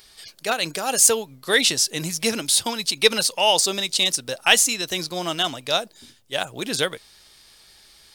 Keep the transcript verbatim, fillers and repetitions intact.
God, and God is so gracious, and he's given them so many, given us all so many chances. But I see the things going on now. I'm like, God, yeah, we deserve it.